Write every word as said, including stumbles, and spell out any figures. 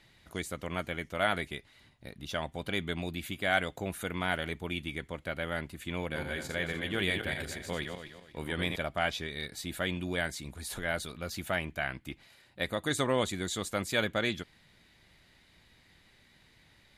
questa tornata elettorale che eh, diciamo potrebbe modificare o confermare le politiche portate avanti finora da Israele e Medio Oriente, anche se poi ovviamente la pace eh, si fa in due, anzi in questo caso la si fa in tanti. Ecco, a questo proposito il sostanziale pareggio